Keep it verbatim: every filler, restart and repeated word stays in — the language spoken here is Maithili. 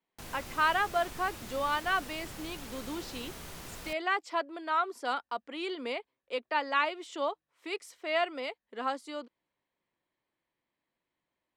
अठारह वर्षक जोआना बेसनिक दुदुशी, स्टेला छद्मनामसँ अप्रैलमे एकटा लाइव शो, फिक्स फेयरमे रहस्योद्धार।